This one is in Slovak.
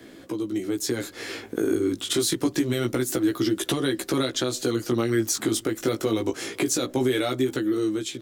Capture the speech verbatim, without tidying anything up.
podobných veciach. Čo si pod tým vieme predstaviť, akože ktoré, ktorá časť elektromagnetického spektra to, lebo keď sa povie rádio, tak väčšinou